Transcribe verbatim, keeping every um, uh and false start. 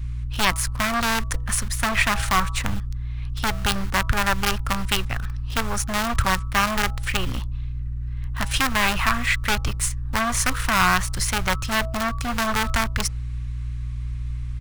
He had squandered a substantial fortune. He had been deplorably convivial. He was known to have gambled freely. A few very harsh critics went so far as to say that he had not even got up his